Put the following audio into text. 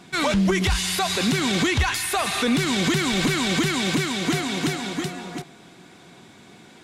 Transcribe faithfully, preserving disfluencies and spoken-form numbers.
We got something new, we got something new, new, new, new, new, new.